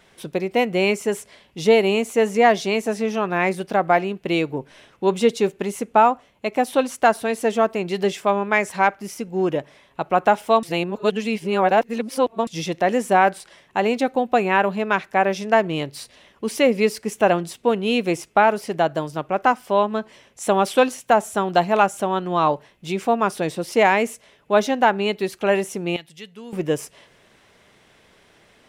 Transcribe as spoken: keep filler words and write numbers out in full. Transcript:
superintendências, gerências e agências regionais do trabalho e emprego. O objetivo principal é que as solicitações sejam atendidas de forma mais rápida e segura. A plataforma tem modos de envio digitalizados, além de acompanhar ou remarcar agendamentos. Os serviços que estarão disponíveis para os cidadãos na plataforma são a solicitação da relação anual de informações sociais, o agendamento e esclarecimento de dúvidas